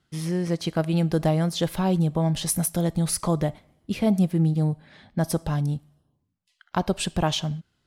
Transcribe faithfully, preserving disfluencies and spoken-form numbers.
z zaciekawieniem dodając, że fajnie, bo mam szesnastoletnią Skodę i chętnie wymienię na co pani. A to przepraszam,